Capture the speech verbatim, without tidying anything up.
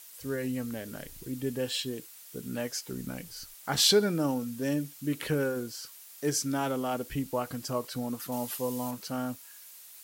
three a.m. that night. We did that shit the next three nights. I should have known then, because it's not a lot of people I can talk to on the phone for a long time.